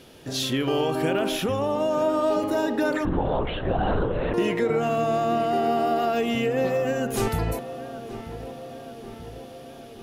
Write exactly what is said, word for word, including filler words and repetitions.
Чего хорошо так гармошка играет.